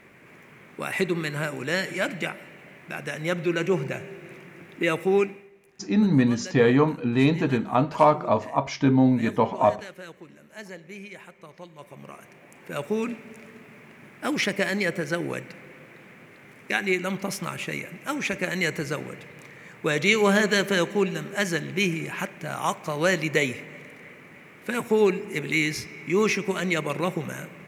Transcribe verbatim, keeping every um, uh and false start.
واحد من هؤلاء يرجع بعد أن يبذل جهده ليقول: Das Innenministerium lehnte den Antrag auf Abstimmung jedoch ab. أوشك أن يتزوج، يعني لم تصنع شيئا، أوشك أن يتزوج، ويجيء هذا فيقول: لم أزل به حتى عق والديه، فيقول إبليس: يوشك أن يبرهما